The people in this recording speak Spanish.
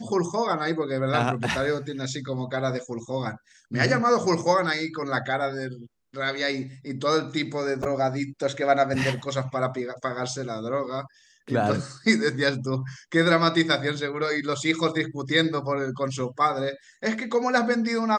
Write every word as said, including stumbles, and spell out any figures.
Hulk Hogan ahí, porque es verdad, ah. el propietario tiene así como cara de Hulk Hogan. Me ha llamado Hulk Hogan ahí con la cara de rabia y, y todo el tipo de drogadictos que van a vender cosas para piga, pagarse la droga. Claro. Entonces, y decías tú, qué dramatización seguro, y los hijos discutiendo por el, con su padre. Es que cómo le has vendido una